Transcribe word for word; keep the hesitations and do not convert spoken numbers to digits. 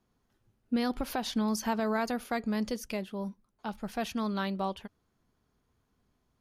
Male professionals have a rather fragmented schedule of professional nine-ball tournaments.